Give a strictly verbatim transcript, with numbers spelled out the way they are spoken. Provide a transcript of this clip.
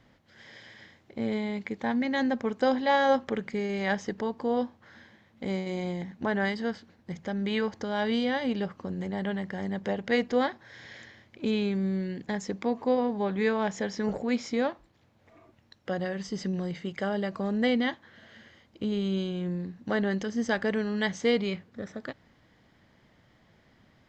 eh, que también anda por todos lados porque hace poco, eh, bueno, ellos están vivos todavía y los condenaron a cadena perpetua y mm, hace poco volvió a hacerse un juicio para ver si se modificaba la condena y bueno, entonces sacaron una serie, la saca-